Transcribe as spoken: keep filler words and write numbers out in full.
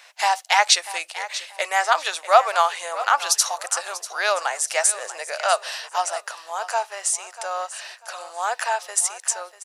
half action figure. And as I'm just rubbing on him, and I'm just talking to him real nice, gassing this nigga up, I was like, come on, cafecito, come on, cafecito,